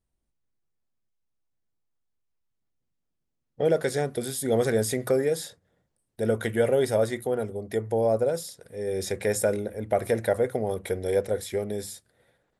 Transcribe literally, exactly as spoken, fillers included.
Bueno, la que sea, entonces, digamos, serían cinco días. De lo que yo he revisado así como en algún tiempo atrás, eh, sé que está el, el Parque del Café, como que no hay atracciones,